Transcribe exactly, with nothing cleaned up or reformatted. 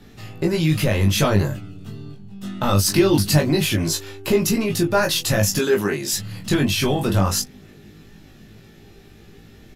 In the U K and China, our skilled technicians continue to batch test deliveries to ensure that our